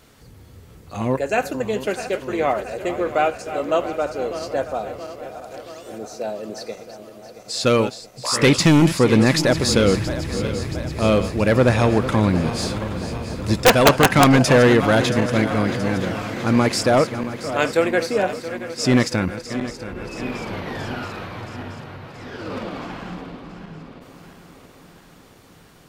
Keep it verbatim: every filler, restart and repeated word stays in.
Because right. that's when the game starts to get pretty hard. I think we're about to, the level's about to step up in this uh, in this game. So stay tuned for the next episode of whatever the hell we're calling this. The developer commentary of Ratchet and Clank Going Commando. I'm Mike Stout. I'm Tony Garcia. See you next time. See you next time.